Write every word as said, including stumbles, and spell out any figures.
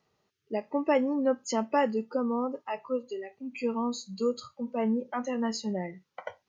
La compagnie n'obtient pas de commandes à cause de la concurrence d'autres compagnies internationales.